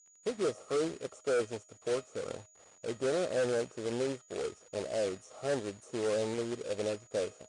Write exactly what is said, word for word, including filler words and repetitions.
He gives free excursions to Fort Sumner, a dinner annually to the Newsboys, and aids hundreds who are in need of an education.